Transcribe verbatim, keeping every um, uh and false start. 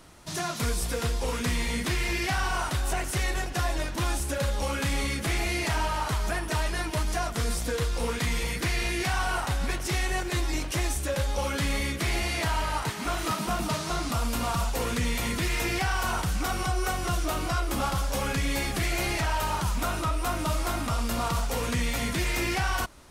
Der Brüste, Olivia, zeig's jedem deine Brüste, Olivia. Wenn deine Mutter wüsste, Olivia, mit jedem in die Kiste, Olivia. Mama, Mama, Mama, Mama, Olivia. Mama, Mama, Mama, Mama, Olivia. Mama, Mama, Mama, Mama, Olivia.